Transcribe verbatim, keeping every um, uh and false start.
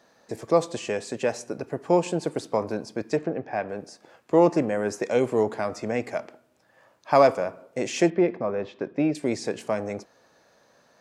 for Gloucestershire suggests that the proportions of respondents with different impairments broadly mirrors the overall county makeup. However, it should be acknowledged that these research findings